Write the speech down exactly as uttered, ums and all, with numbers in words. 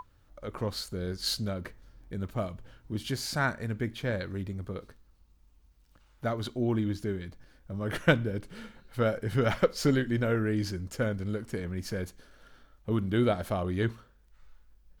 across the snug in the pub was just sat in a big chair reading a book. That was all he was doing. And my granddad, for, for absolutely no reason, turned and looked at him and he said, "I wouldn't do that if I were you."